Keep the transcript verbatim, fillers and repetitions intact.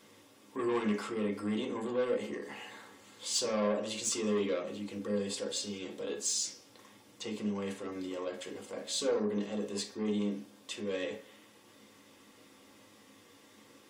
we're going to create a gradient overlay right here. So as you can see, there you go. You can barely start seeing it, but it's taken away from the electric effect. So we're going to edit this gradient to a